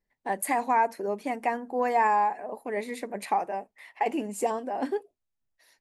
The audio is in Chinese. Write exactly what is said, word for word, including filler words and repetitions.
呃，菜花、土豆片干锅呀，呃或者是什么炒的，还挺香的。